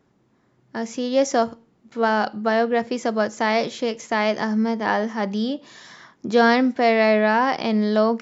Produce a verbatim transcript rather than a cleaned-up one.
a series of biographies about Syed Sheikh Syed Ahmad Al Hadi, Joan Pereira and Low